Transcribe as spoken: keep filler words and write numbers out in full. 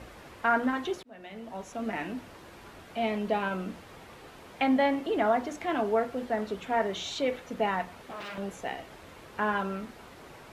Um, not just women, also men. And um, and then, you know, I just kind of work with them to try to shift that mindset. Um,